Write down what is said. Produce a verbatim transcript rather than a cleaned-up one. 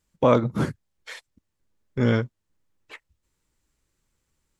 Pago. É.